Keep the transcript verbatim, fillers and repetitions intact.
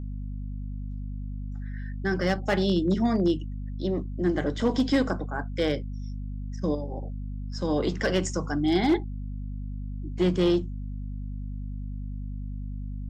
なんかやっぱり日本に、なんだろう、長期休暇とかあって、そう、そう、いっかげつとかね、出てい